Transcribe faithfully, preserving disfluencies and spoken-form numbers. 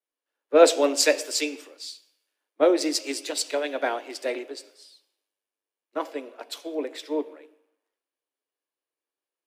Verse one sets the scene for us. Moses is just going about his daily business. Nothing at all extraordinary.